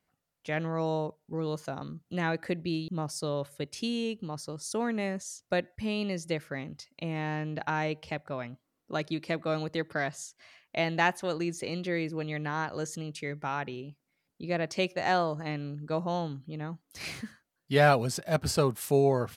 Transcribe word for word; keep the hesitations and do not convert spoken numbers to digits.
general rule of thumb. Now, it could be muscle fatigue, muscle soreness, but pain is different. And I kept going, like you kept going with your press. And that's what leads to injuries when you're not listening to your body. You got to take the L and go home, you know? Yeah, it was episode four